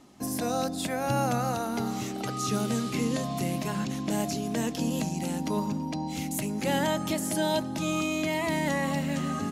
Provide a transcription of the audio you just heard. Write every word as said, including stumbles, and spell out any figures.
어쩌면 그때가 마지막이라고 생각했었기에